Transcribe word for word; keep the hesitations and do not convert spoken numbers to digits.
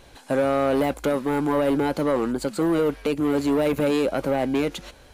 र ल्यापटपमा मोबाइलमा अथवा भन्न सक्छौँ यो टेक्नोलोजी वाइफाई अथवा नेट